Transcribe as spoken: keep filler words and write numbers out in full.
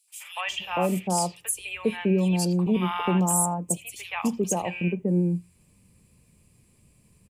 Freundschaft, Freundschaft Beziehungen, Beziehungen Liebeskummer, das zieht sich ja auch ein bisschen